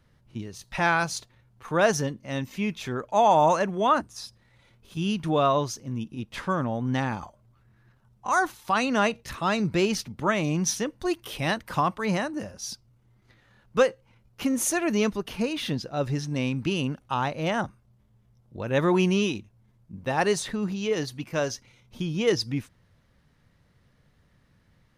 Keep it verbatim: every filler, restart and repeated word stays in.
He is past, present, and future all at once. He dwells in the eternal now. Our finite, time-based brain simply can't comprehend this. But consider the implications of his name being I am. Whatever we need, that is who he is, because he is before.